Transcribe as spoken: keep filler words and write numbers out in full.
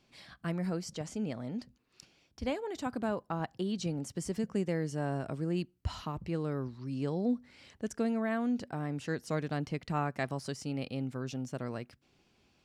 I'm your host, Jessie Nealand. Today I want to talk about uh, aging, and specifically there's a, a really popular reel that's going around. I'm sure it started on TikTok. I've also seen it in versions that are like